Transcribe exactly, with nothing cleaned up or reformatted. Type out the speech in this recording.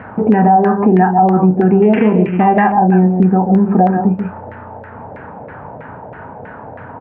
declarado que la auditoría realizada había sido un fraude.